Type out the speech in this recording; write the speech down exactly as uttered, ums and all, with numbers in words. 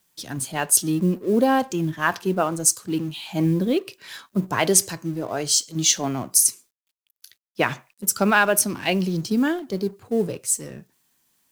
ans Herz legen oder den Ratgeber unseres Kollegen Hendrik. Und beides packen wir euch in die Shownotes. Ja, jetzt kommen wir aber zum eigentlichen Thema, der Depotwechsel.